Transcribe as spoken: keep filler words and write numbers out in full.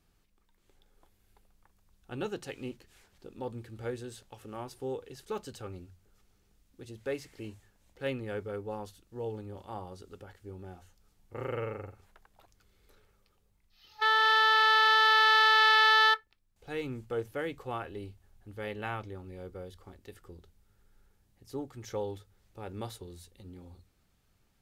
Another technique that modern composers often ask for is flutter tonguing, which is basically playing the oboe whilst rolling your R's at the back of your mouth. Playing both very quietly and very loudly on the oboe is quite difficult. It's all controlled by the muscles in your